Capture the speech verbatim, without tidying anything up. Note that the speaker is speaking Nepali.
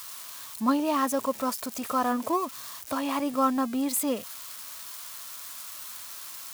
मैले आजको प्रस्तुतीकरणको तयारी गर्न बिर्सेँ।